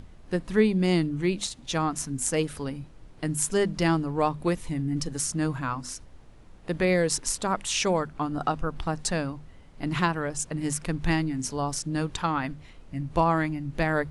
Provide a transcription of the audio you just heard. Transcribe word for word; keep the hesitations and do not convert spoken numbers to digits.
The three men reached Johnson safely and slid down the rock with him into the snow house. The bears stopped short on the upper plateau, and Hatteras and his companions lost no time in barring and barricading